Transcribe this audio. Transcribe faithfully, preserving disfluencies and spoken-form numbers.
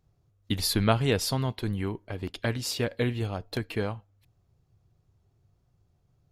Il se marie à San Antonio avec Alicia Elvira Tucker.